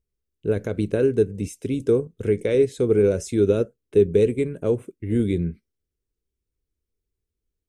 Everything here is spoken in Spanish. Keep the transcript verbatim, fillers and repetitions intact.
La capital del distrito recae sobre la ciudad de Bergen auf Rügen.